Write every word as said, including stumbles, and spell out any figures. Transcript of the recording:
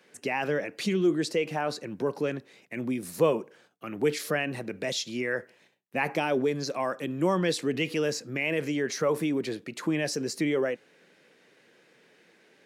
gather at Peter Luger's Steakhouse in Brooklyn, and we vote on which friend had the best year. That guy wins our enormous, ridiculous Man of the Year trophy, which is between us in the studio right now.